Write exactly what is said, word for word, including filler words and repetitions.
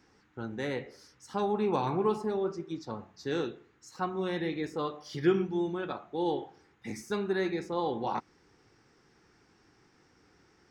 그런데 사울이 왕으로 세워지기 전, 즉 사무엘에게서 기름 부음을 받고 백성들에게서 왕